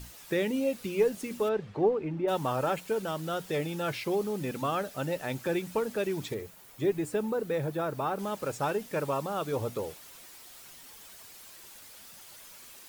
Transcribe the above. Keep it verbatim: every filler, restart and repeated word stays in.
તેણીએ ટીએલસી પર go India Maharashtra નામના તેણીના શોનું નિર્માણ અને એન્કરિંગ પણ કર્યું છે, જે ડિસેમ્બર બે હજાર બારમાં પ્રસારિત કરવામાં આવ્યો હતો.